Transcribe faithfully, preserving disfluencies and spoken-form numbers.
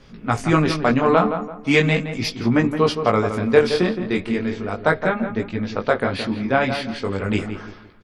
nación española tiene instrumentos para defenderse de quienes la atacan, de quienes atacan su unidad y su soberanía.